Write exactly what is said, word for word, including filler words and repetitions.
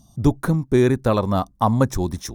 ദുഃഖം പേറിത്തളർന്ന അമ്മ ചോദിച്ചു